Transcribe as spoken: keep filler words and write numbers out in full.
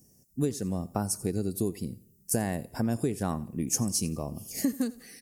为什么巴斯奎特的作品在拍卖会上屡创新高呢？